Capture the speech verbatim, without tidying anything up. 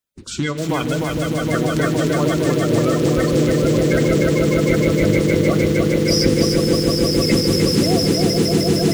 Acción humana.